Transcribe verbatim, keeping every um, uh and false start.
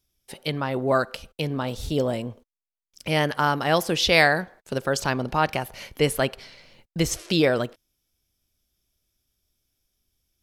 in my work, in my healing. And um, I also share for the first time on the podcast, this like, this fear, like